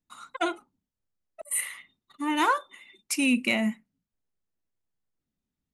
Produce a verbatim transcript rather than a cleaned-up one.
है ना? ठीक है।